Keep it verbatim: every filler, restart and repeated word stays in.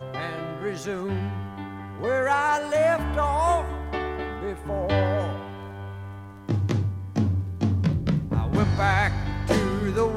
and resume where I left off before. I went back to the